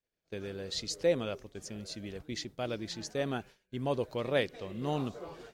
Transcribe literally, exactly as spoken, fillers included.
del sistema della protezione civile. Qui si parla di sistema in modo corretto, non